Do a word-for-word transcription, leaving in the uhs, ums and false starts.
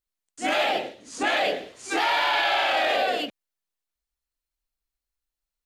Snake! Snake! Snake!